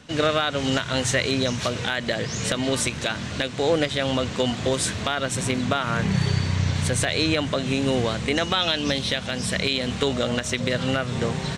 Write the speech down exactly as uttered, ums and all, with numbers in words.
Nagrararom na ang sa iyang pag-adal sa musika. Nagpuo na siyang mag-compose para sa simbahan. Sa sa iyang paghinguwa, tinabangan man siya kan sa iyang tugang na si Bernardo.